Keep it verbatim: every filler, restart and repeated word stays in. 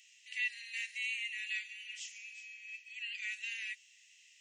كالذين لهم سوء العذاب